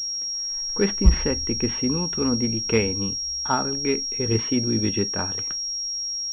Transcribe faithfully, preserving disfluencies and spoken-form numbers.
Questi insetti che si nutrono di licheni, alghe e residui vegetali.